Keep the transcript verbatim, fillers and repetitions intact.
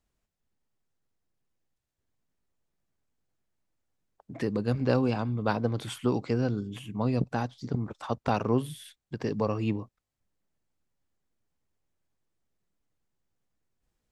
بتبقى جامدة أوي يا عم، بعد ما تسلقه كده المية بتاعته دي لما بتتحط على الرز بتبقى رهيبة.